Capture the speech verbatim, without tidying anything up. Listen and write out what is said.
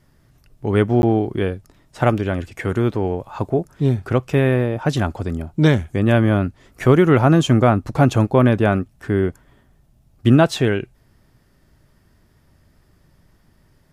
뭐 외부의 사람들이랑 이렇게 교류도 하고 예. 그렇게 하진 않거든요. 네. 왜냐하면 교류를 하는 순간 북한 정권에 대한 그 민낯을